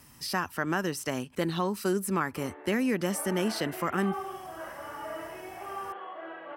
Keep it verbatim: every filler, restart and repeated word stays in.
Shop for Mother's Day, then Whole Foods Market. They're your destination for un...